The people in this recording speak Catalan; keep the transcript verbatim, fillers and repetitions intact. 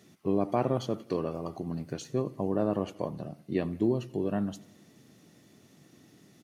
La part receptora de la comunicació haurà de respondre, i ambdues podran estar